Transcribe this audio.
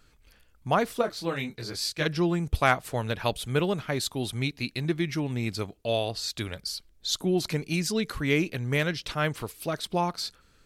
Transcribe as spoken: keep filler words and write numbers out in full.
MyFlexLearning is a scheduling platform that helps middle and high schools meet the individual needs of all students. Schools can easily create and manage time for flex blocks,